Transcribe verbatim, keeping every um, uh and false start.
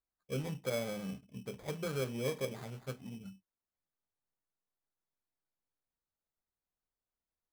قولي انت انت بتحب الرياضيات ولا حاجاتها تقيلة؟